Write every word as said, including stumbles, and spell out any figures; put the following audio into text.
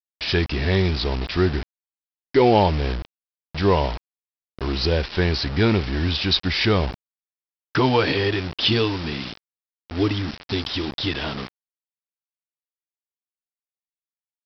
Shake your hands on the trigger. Go on then. Draw. Or is that fancy gun of yours just for show? Go ahead and kill me. What do you think you'll get out of it?